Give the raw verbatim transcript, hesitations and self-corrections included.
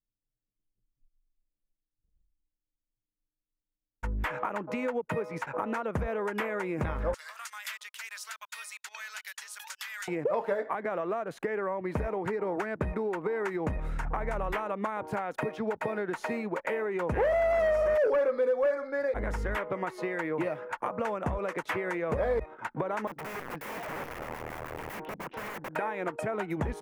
I don't deal with pussies, I'm not a veterinarian. Nah. Okay. Slap a pussy boy like a disciplinarian. Okay. I got a lot of skater homies that'll hit a ramp and do a varial. I got a lot of mob ties, put you up under the sea with Ariel. Woo! Wait a minute, wait a minute. I got syrup in my cereal. Yeah. I blow an O like a Cheerio. Hey. But I'm a dying, I'm telling you, this